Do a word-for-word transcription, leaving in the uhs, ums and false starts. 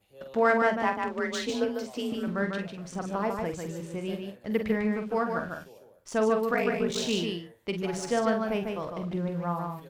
For a month afterwards, she looked to see him emerging from some byplace in the city and appearing before her. So afraid was she that he was still unfaithful and doing wrong.